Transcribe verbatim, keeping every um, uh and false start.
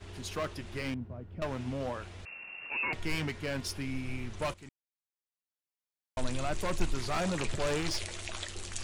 constructed game by Kellen Moore. Game against the Buccaneers, and I thought the design of the plays